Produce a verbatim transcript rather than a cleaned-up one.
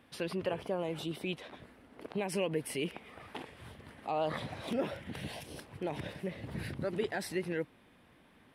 Jsem si teda chtěl nejdřív jít na Zlobici, ale no, no, ne, to by asi teď nedo...